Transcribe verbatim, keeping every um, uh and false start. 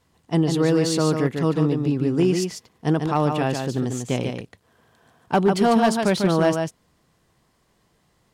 An Israeli soldier told him he'd be released and apologized for the mistake. Abu Toha's personal